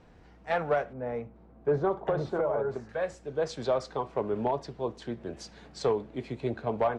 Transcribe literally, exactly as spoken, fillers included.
and Retin-A. There's no question about it. The best, the best results come from the multiple treatments. So if you can combine